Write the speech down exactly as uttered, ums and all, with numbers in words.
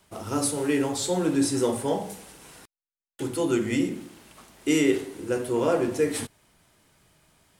rassembler l'ensemble de ses enfants autour de lui, et la Torah, le texte